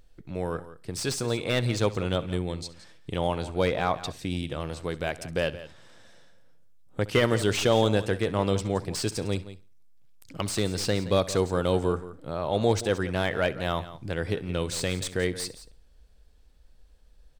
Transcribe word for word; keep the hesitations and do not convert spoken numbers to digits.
more consistently, and he's opening up new ones, you know, on his way out to feed, on his way back to bed. My cameras are showing that they're getting on those more consistently. I'm seeing the same bucks over and over uh, almost every night right now that are hitting those same scrapes.